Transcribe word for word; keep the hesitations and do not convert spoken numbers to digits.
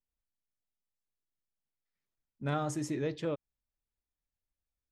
No, sí, sí, de hecho,